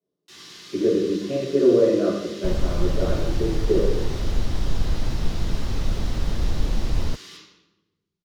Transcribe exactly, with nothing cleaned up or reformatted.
Because if you can't get away enough to spend time with God, you sit still.